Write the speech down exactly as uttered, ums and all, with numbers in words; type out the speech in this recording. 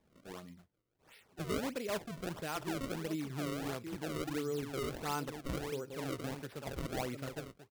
warning. Is there anybody else who points out who is somebody who, you know, people really, really respond to short term or something like that?